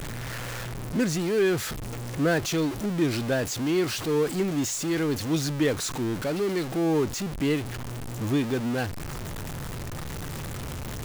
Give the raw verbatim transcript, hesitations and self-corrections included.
Мирзиёев начал убеждать мир, что инвестировать в узбекскую экономику теперь выгодно.